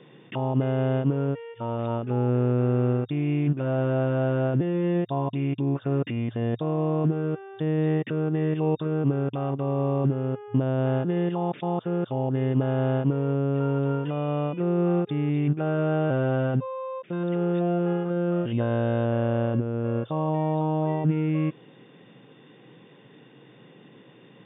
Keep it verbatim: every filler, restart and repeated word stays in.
전에는 작은 인간의 어디부서 기세서는 대전의 조금을 받아는 만에 없어서 손에 맘을 작은 인간 쓰야는 손이